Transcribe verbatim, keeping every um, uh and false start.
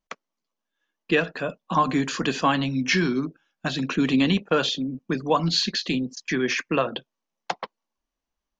Gerke argued for defining "Jew" as including any person with one-sixteenth Jewish blood.